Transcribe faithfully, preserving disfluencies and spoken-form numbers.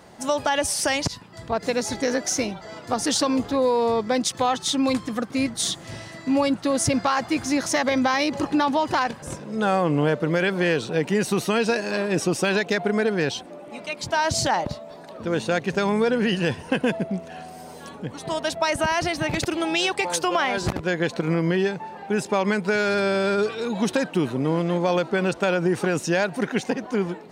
De voltar a Sessões? Pode ter a certeza que sim. Vocês são muito bem dispostos, muito divertidos, muito simpáticos e recebem bem, porque não voltar? Não, não é a primeira vez. Aqui em Sessões, em Sessões é que é a primeira vez. E o que é que está a achar? Estou a achar que isto é uma maravilha. Gostou das paisagens, da gastronomia? O que é que gostou mais? Da gastronomia, principalmente, uh, gostei de tudo. Não, não vale a pena estar a diferenciar, porque gostei de tudo.